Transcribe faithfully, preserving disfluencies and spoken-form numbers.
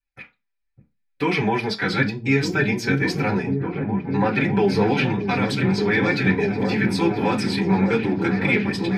Тоже можно сказать и о столице этой страны. Мадрид был заложен арабскими завоевателями в девятьсот двадцать седьмом году как крепость.